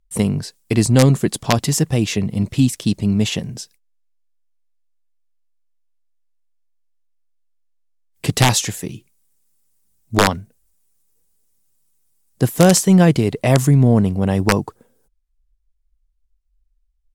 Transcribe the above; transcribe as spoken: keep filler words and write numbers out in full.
things, it is known for its participation in peacekeeping missions. Catastrophe. one. The first thing I did every morning when I woke